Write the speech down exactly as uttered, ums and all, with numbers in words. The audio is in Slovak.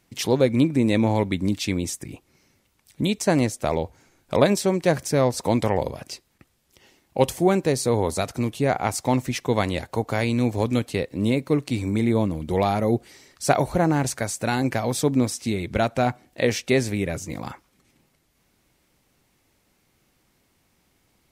Človek nikdy nemohol byť ničím istý. Nič sa nestalo, len som ťa chcel skontrolovať. Od Fuentesovho zatknutia a skonfiškovania kokainu v hodnote niekoľkých miliónov dolárov sa ochranárska stránka osobnosti jej brata ešte zvýraznila.